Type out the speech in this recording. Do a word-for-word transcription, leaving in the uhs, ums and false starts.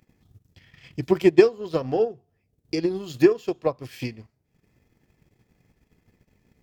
E porque Deus nos amou, Ele nos deu o seu próprio Filho.